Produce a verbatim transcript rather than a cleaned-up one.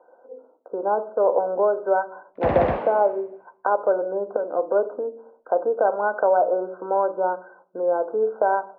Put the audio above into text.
kinachoongozwa na Daktari Apollo Milton Obote katika mwaka wa elfu moja mia tisa